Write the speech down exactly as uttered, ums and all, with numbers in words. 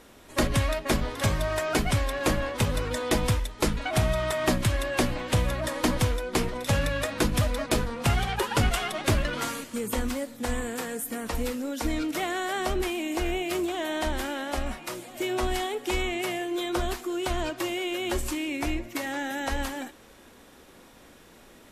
Незаметно став нужным для меня. Ты мой ангел, не могу я без тебя.